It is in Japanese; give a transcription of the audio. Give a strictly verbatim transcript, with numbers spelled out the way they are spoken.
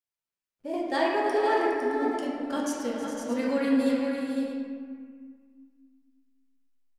え、大学までってもう結構ガチというか、ゴリゴリに、